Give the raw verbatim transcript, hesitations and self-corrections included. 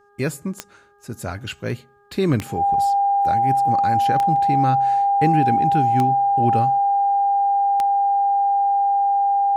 Erstens Sozialgespräch Themenfokus. Da geht es um ein Schwerpunktthema, entweder im Interview oder